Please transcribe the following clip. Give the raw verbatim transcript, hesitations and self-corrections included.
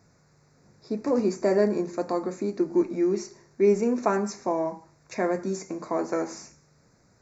He put his talent in photography to good use, raising funds for charities and causes.